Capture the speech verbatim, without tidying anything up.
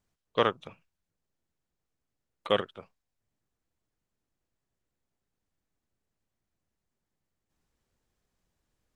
Correcto, correcto.